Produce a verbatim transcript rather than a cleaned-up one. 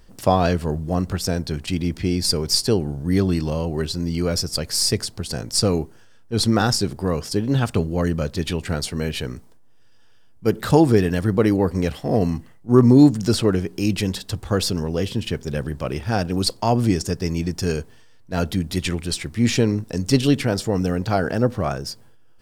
five or one percent of G D P, so it's still really low, whereas in the U S it's like six percent. So there's massive growth. They didn't have to worry about digital transformation. But COVID and everybody working at home removed the sort of agent-to-person relationship that everybody had. It was obvious that they needed to now do digital distribution and digitally transform their entire enterprise.